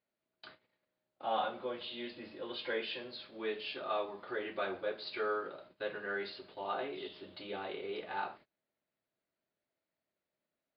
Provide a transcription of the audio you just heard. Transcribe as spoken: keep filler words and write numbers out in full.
Uh, I'm going to use these illustrations which uh, were created by Webster Veterinary Supply. It's a D I A app.